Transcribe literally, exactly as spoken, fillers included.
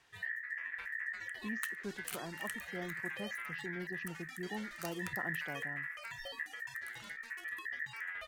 Dies führte zu einem offiziellen Protest der chinesischen Regierung bei den Veranstaltern.